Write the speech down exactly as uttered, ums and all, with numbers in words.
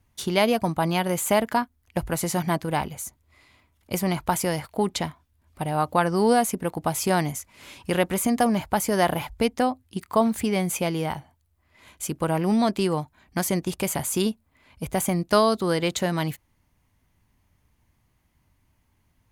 vigilar y acompañar de cerca los procesos naturales. Es un espacio de escucha para evacuar dudas y preocupaciones y representa un espacio de respeto y confidencialidad. Si por algún motivo no sentís que es así, estás en todo tu derecho de manifestar.